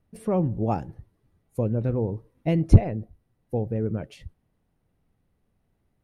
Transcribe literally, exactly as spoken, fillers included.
from one for not at all and ten for very much.